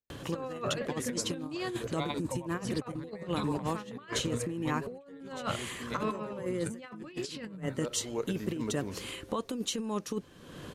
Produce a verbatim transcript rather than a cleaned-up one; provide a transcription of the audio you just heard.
posvećeno dobitnici nagrade Nikola Milošević, Jasmini Ahmetović, a dobila je za vedač i priča. Potom ćemo čuti